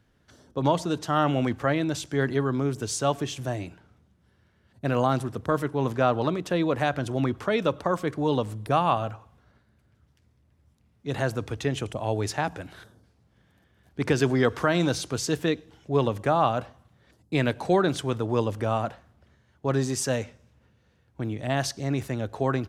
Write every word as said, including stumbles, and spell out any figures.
But most of the time when we pray in the Spirit, it removes the selfish vein and it aligns with the perfect will of God. Well, let me tell you what happens. When we pray the perfect will of God, it has the potential to always happen. Because if we are praying the specific will of God in accordance with the will of God, what does he say? When you ask anything according